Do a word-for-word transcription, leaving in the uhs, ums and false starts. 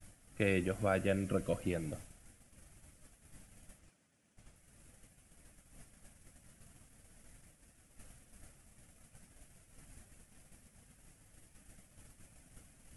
que ellos vayan recogiendo.